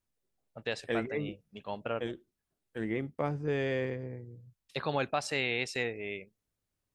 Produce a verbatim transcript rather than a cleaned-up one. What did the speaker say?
No te hace El falta Game, ni, ni comprarlo. el, el Game Pass de... Es como el pase ese de,